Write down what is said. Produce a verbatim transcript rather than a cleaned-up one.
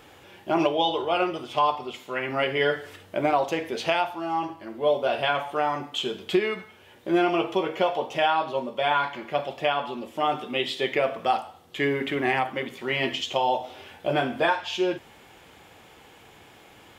And I'm going to weld it right onto the top of this frame right here. And then I'll take this half round and weld that half round to the tube. And then I'm going to put a couple tabs on the back and a couple tabs on the front that may stick up about two, two and a half, maybe three inches tall. And then that should